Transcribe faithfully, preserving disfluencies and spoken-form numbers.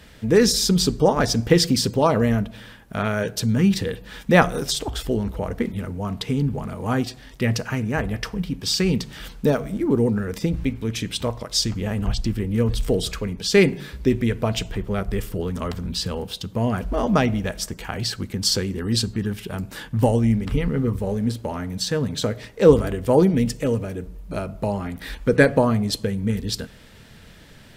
There's some supply, some pesky supply around uh, to meet it. Now, the stock's fallen quite a bit, you know, one ten, one oh eight, down to eighty-eight, now twenty percent. Now, you would ordinarily think big blue chip stock like C B A, nice dividend yields, falls twenty percent. There'd be a bunch of people out there falling over themselves to buy it. Well, maybe that's the case. We can see there is a bit of um, volume in here. Remember, volume is buying and selling. So elevated volume means elevated uh, buying, but that buying is being met, isn't it?